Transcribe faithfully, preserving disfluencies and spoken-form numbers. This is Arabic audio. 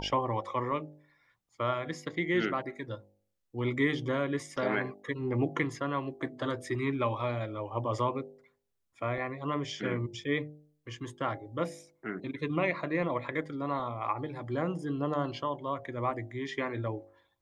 شهر واتخرج، فلسه في جيش إمم. بعد كده، والجيش ده لسه يعني تمام. ممكن ممكن سنة وممكن ثلاث سنين لو ه... لو هبقى ظابط. فيعني أنا مش إمم. مش إيه مش مستعجل، بس إمم. اللي في دماغي حاليا أو الحاجات اللي أنا عاملها بلانز إن أنا إن شاء الله كده بعد الجيش، يعني لو